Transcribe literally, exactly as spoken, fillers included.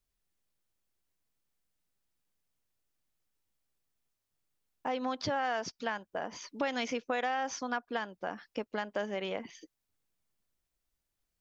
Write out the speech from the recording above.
Hay muchas plantas. Bueno, y si fueras una planta, ¿qué planta serías?